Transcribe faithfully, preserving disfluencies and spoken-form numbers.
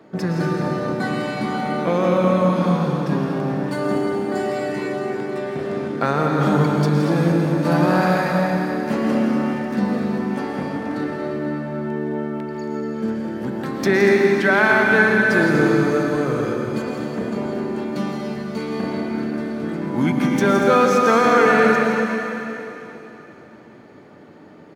I'm haunted in night. We could take a drive into the woods. We could tell ghost stories.